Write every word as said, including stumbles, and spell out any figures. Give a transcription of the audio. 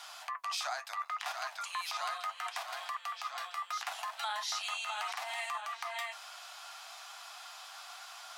Scheitern, scheitern, scheitern, scheitern, scheitern. Maschine.